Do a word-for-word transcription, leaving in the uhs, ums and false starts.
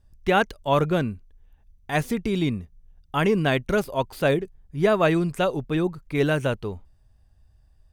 त्यात ऑर्गन, ॲसिटिलीन आणि nitrous oxide या वायूंचा उपयोग केला जातो.